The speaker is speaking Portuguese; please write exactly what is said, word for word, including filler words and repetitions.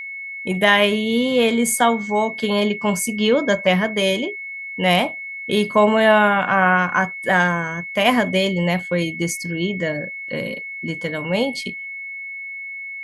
E daí ele salvou quem ele conseguiu da terra dele, né? E como a, a, a, a terra dele, né, foi destruída, é, literalmente,